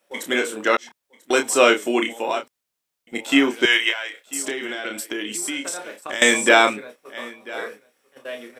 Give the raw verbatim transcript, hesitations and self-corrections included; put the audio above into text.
Six minutes from Josh Bledsoe, forty-five. Nikhil, thirty-eight. Stephen Adams, thirty-six. And, um, and, um,